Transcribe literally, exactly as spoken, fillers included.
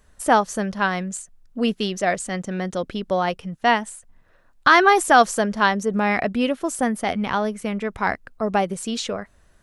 self sometimes. We thieves are sentimental people, I confess. I myself sometimes admire a beautiful sunset in Alexandra Park or by the seashore.